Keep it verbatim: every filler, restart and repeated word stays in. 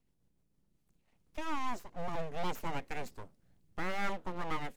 ¿Qué es la Iglesia de Cristo? Vean cómo la define.